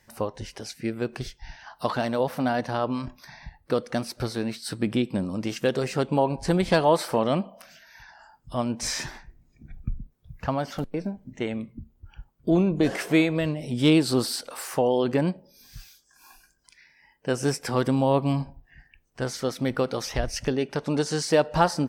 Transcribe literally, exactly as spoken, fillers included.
dass wir wirklich auch eine Offenheit haben, Gott ganz persönlich zu begegnen. Und ich werde euch heute Morgen ziemlich herausfordern. Und kann man es schon lesen? Dem unbequemen Jesus folgen. Das ist heute Morgen das, was mir Gott aufs Herz gelegt hat. Und das ist sehr passend